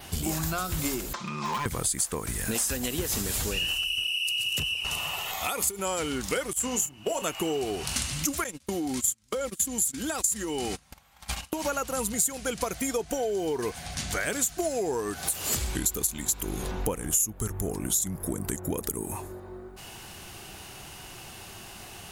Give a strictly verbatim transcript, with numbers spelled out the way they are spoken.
Unagi. Nuevas historias. Me extrañaría si me fuera. Arsenal versus Mónaco. Juventus versus Lazio. Toda la transmisión del partido por Ver Sport. ¿Estás listo para el Super Bowl cincuenta y cuatro?